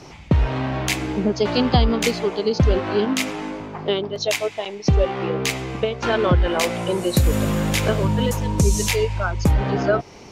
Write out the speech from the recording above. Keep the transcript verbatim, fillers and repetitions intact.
The check-in time of this hotel is twelve p m and the checkout time is twelve p m Pets are not allowed in this hotel. The hotel accepts major credit cards and reserves